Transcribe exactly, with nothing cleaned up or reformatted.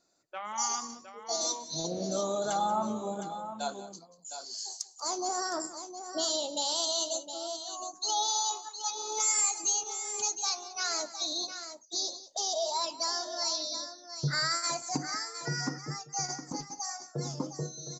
राम बोलो राम बोलो मैं मेरे प्रेम करना दिन करना की की ए अदमई आसमान